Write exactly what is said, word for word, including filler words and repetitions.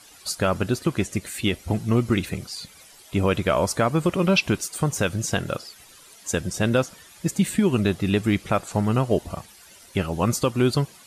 Ausgabe des Logistik vier Punkt null Briefings. Die heutige Ausgabe wird unterstützt von Seven Senders. Seven Senders ist die führende Delivery-Plattform in Europa. Ihre One-Stop-Lösung